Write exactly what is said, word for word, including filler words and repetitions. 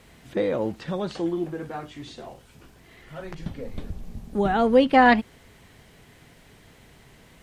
failed. Tell us a little bit about yourself. How did you get here? Well, we got